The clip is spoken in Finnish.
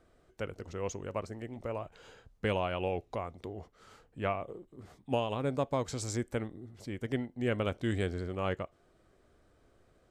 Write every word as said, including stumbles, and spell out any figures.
että kun se osuu, ja varsinkin kun pelaaja, pelaaja loukkaantuu. Ja Maalahden tapauksessa sitten siitäkin Niemelä tyhjensi sen aika